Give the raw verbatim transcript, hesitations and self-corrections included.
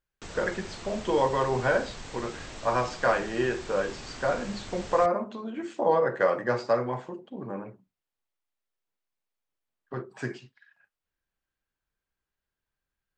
O cara que despontou, agora o resto, por Arrascaeta, esses caras, eles compraram tudo de fora, cara, e gastaram uma fortuna, né? Puta que